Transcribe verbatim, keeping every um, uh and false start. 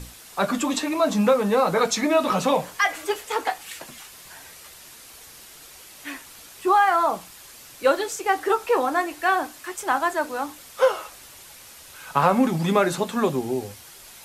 아, 그쪽이 책임만 진다면야 내가 지금이라도 가서. 아, 저, 잠깐. 좋아요. 여준 씨가 그렇게 원하니까 같이 나가자고요. 아무리 우리 말이 서툴러도